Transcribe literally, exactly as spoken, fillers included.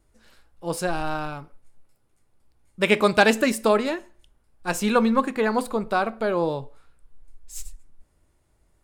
O sea, de que contar esta historia, así lo mismo que queríamos contar, pero